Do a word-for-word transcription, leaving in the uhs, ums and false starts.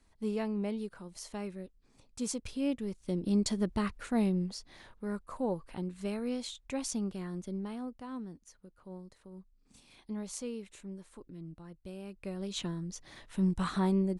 the young Melyukov's favourite, disappeared with them into the back rooms, where a cork and various dressing gowns and male garments were called for, and received from the footman by bare girlish arms from behind the